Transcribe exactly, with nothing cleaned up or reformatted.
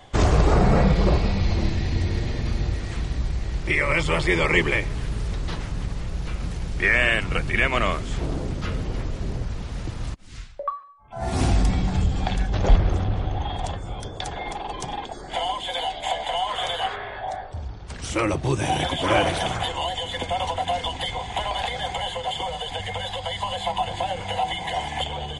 Tío, eso ha sido horrible. Bien, retirémonos. Solo pude recuperar esto. Llevo años intentando contactar contigo, pero me tienen preso en la suela desde que Presto me hizo desaparecer de la finca.